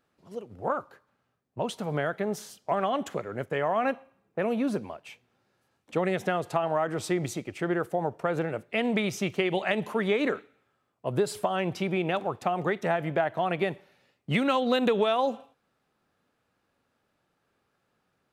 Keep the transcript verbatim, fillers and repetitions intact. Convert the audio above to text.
Will it work? Most of Americans aren't on Twitter, and if they are on it, they don't use it much. Joining us now is Tom Rogers, C N B C contributor, former president of N B C Cable, and creator of this fine T V network. Tom, great to have you back on again. You know Linda well.